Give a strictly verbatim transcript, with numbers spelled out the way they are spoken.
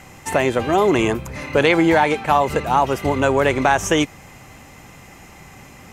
Things are grown in, but every year I get calls at the office wanting to know where they can buy seed.